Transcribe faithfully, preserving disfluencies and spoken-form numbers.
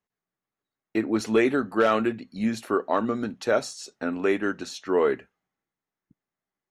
It was later grounded, used for armament tests, and later destroyed.